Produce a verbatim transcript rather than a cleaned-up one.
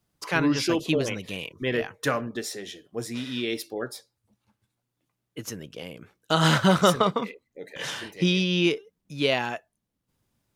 it's kind of just like he was in the game. Made yeah. a dumb decision. Was he E A Sports? It's in the game. It's in the game. Okay. Continue. He, yeah.